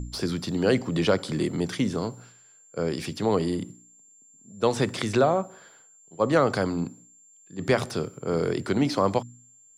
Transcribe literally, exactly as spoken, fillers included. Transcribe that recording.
ces outils numériques, ou déjà qu'ils les maîtrisent. Hein. Euh, effectivement, et dans cette crise-là, on voit bien quand même les pertes euh, économiques sont importantes.